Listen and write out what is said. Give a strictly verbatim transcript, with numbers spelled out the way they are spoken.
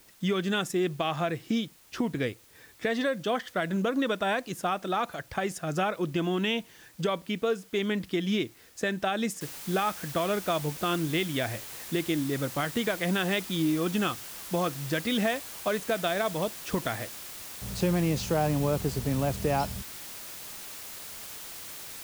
योजना से बाहर ही छूट गए। ट्रेजरर जॉश फ्रैडनबर्ग ने बताया कि सात लाख अट्ठाईस हजार उद्यमों ने जॉब कीपर्स पेमेंट के लिए सैंतालीस लाख डॉलर का भुगतान ले लिया है, लेकिन लेबर पार्टी का कहना है कि ये योजना बहुत जटिल है और इसका दायरा बहुत छोटा है। Too many Australian workers have been left out.